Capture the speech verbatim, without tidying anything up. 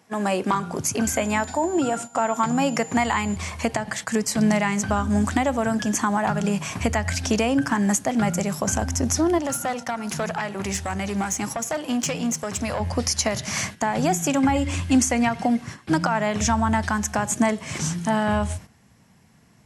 Ունեի մանկուց իմ սենյակում եւ կարողանում էի գտնել այն հետաքրքրությունները, այն զբաղմունքները, որոնք ինձ համար ավելի հետաքրքիր էին, քան նստել մեծերի խոսակցությունը լսել կամ ինչ-որ այլ ուրիշ բաների մասին խոսել, ինչը ինձ ոչ մի օգուտ չէր տա։ Ես սիրում էի իմ սենյակում նկարել, ժամանակ անցկացնել,